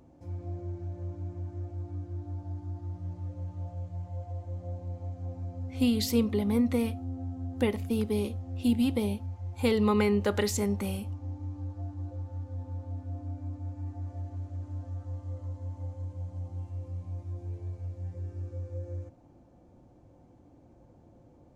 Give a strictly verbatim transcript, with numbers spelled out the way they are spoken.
Y simplemente percibe y vive el momento presente.